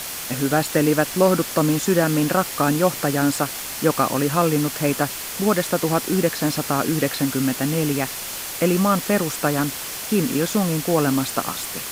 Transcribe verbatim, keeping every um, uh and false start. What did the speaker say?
He hyvästelivät lohduttomin sydämin rakkaan johtajansa, joka oli hallinnut heitä vuodesta tuhatyhdeksänsataayhdeksänkymmentäneljä, eli maan perustajan Kim Il-sungin kuolemasta asti.